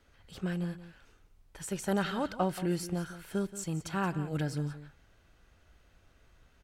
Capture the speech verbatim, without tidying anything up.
Ich meine, dass sich seine Haut auflöst nach vierzehn Tagen oder so.